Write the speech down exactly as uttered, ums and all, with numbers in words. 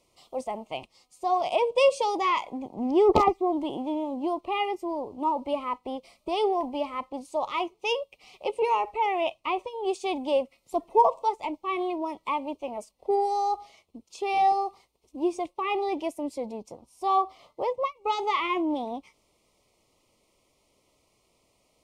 or something. So if they show that, you guys won't be, you know, your parents will not be happy, they will be happy. So I think if you're a parent, I think you should give support first, and finally, when everything is cool, chill, you should finally give some suggestions. So with my brother and me,